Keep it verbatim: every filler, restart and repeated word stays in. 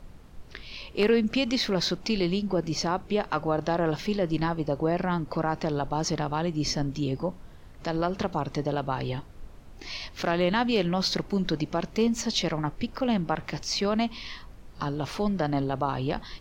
Ero in piedi sulla sottile lingua di sabbia a guardare la fila di navi da guerra ancorate alla base navale di San Diego dall'altra parte della baia. Fra le navi e il nostro punto di partenza c'era una piccola imbarcazione alla fonda nella baia